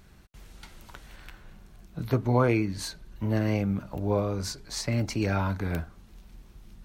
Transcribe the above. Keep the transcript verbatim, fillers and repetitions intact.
The boy's name was Santiago.